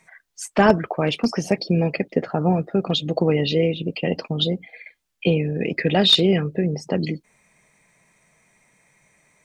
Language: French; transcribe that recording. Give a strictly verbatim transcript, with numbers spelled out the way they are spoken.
stable, quoi. Et je pense que c'est ça qui me manquait peut-être avant un peu quand j'ai beaucoup voyagé, j'ai vécu à l'étranger et, euh, et que là j'ai un peu une stabilité.